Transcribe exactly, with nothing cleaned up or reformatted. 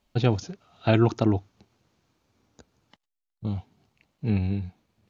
맞아, 알록달록. 어, 음, 음.